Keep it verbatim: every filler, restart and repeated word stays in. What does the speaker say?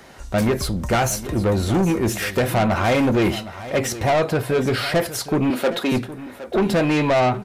Bei mir zu Gast über Zoom ist Stefan Heinrich, Experte für Geschäftskundenvertrieb, Unternehmer,